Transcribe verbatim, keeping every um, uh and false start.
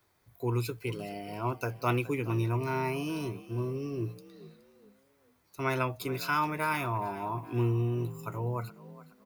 กูรู้สึกผิดแล้ว แต่ตอนนี้กูอยู่ตรงนี้แล้วไง มึง ทำไมเรากินข้าวไม่ได้เหรอ มึง ขอโทษ